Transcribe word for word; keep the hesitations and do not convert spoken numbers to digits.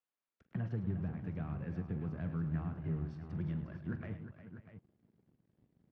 and has to give back to God as if it was ever not his to begin with, right?